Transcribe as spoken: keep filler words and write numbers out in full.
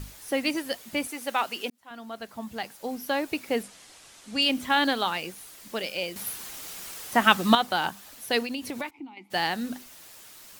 So this is this is about the internal mother complex also, because we internalize what it is to have a mother. So we need to recognize them